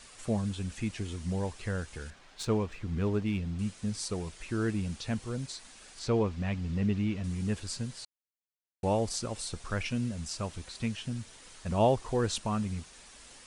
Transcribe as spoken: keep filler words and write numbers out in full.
forms and features of moral character, so of humility and meekness, so of purity and temperance, so of magnanimity and munificence, all self-suppression and self-extinction, and all corresponding